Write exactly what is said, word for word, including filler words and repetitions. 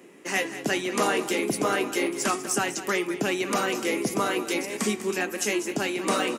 Head playing mind games, mind games. Up inside your brain we playing mind games, mind games. People never change, they playing mind